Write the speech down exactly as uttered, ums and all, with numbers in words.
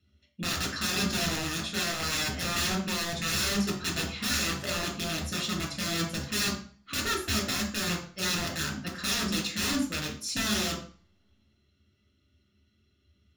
you know, becoming in a natural light and now being drawn to public health and looking at social determinants of health, how does that background in um, ecology translate to